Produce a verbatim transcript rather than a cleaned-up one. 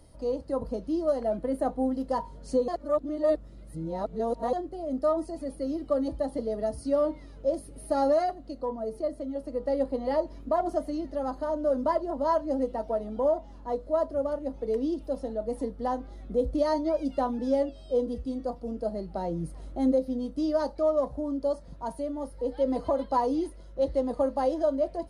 que este objetivo de la empresa pública llegue a dos mil. Lo importante entonces es seguir con esta celebración, es saber que, como decía el señor secretario general, vamos a seguir trabajando en varios barrios de Tacuarembó. Hay cuatro barrios previstos en lo que es el plan de este año y también en distintos puntos del país. En definitiva, todos juntos hacemos este mejor país, este mejor país donde esto está